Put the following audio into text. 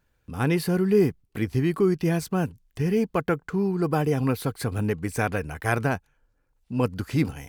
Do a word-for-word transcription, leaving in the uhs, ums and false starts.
मानिसहरूले पृथ्वीको इतिहासमा धेरै पटक ठुलो बाढी आउन सक्छ भन्ने विचारलाई नकार्दा म दुःखी भएँ।